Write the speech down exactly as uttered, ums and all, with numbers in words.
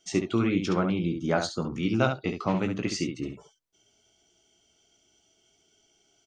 settori giovanili di Aston Villa e Coventry City.